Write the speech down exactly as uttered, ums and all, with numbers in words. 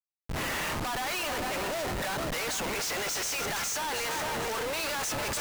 Para ir en busca de eso que se necesita salen hormigas